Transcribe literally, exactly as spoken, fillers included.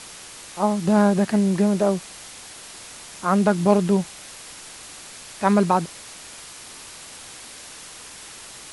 اه، ده ده كان جامد قوي. عندك برضو. تعمل بعد.